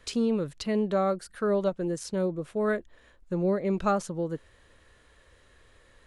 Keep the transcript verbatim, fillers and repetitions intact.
team of ten dogs curled up in the snow before it, the more impossible the